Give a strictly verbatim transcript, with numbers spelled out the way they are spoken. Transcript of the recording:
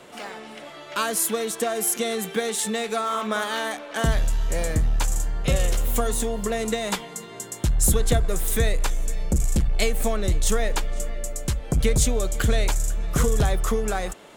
I switched up skins, bitch, nigga, on my act, act, yeah, yeah. First who blend in, switch up the fit, eighth on the drip, get you a click, crew life, crew life.